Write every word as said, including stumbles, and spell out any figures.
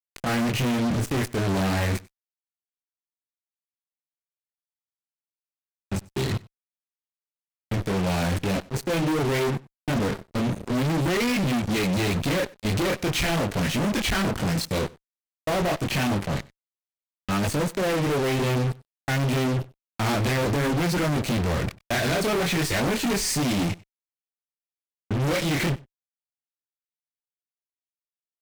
Imogen, let's see if they're live. Let's see. I think they're live. Yeah, let's go and do a raid. Remember, when you raid, you, you, you get you get the channel points. You want the channel points, though. It's all about the channel point. Uh, so let's go ahead and do a raid in. Imogen, uh, they're, they're a wizard on the keyboard. And that's what I want you to see. I want you to see what you could